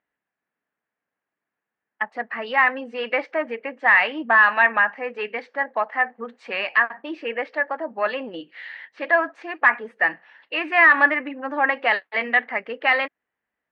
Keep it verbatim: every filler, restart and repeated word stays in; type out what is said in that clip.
আচ্ছা ভাইয়া, আমি যেই দেশটায় যেতে চাই বা আমার মাথায় যেই দেশটার কথা ঘুরছে, আপনি সেই দেশটার কথা বলেননি। সেটা হচ্ছে পাকিস্তান। এই যে আমাদের বিভিন্ন ধরনের ক্যালেন্ডার থাকে,